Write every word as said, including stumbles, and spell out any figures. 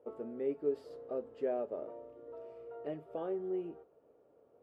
of the makers of Java. And finally,